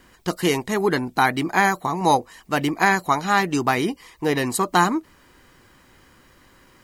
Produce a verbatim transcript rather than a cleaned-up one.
thực hiện theo quy định tại điểm A khoản một và điểm A khoản hai điều bảy Nghị định số tám